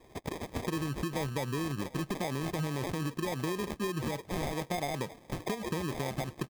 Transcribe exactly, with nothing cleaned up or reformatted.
preventivas da dengue, principalmente a remoção de criadouros e objetos em água parada, contando com a participação